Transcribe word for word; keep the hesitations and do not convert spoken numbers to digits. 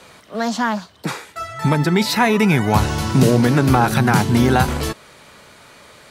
ไม่ใช่มันจะไม่ใช่ได้ไงวะโมเมนต์มันมาขนาดนี้ละ